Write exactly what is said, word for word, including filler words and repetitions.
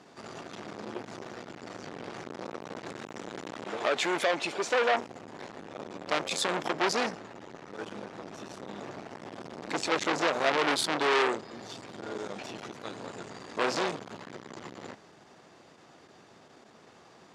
Ah, tu veux faire un petit freestyle là? T'as un petit son à nous proposer? Ouais, je vais mettre un petit son. Qu'est-ce que tu vas choisir? Vraiment le son de... Euh, un petit freestyle, on va dire. Vas-y.